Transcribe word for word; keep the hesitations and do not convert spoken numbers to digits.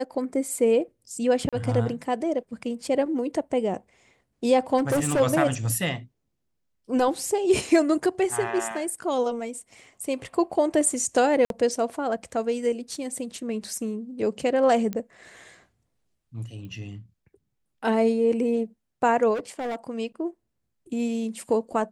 acontecer e eu achava que era Aham. brincadeira, porque a gente era muito apegado. E Mas ele não aconteceu gostava de mesmo. você? Não sei, eu nunca percebi isso na Ah, escola, mas sempre que eu conto essa história, o pessoal fala que talvez ele tinha sentimento, sim, eu que era lerda. entendi. Aí ele parou de falar comigo e a gente ficou quatro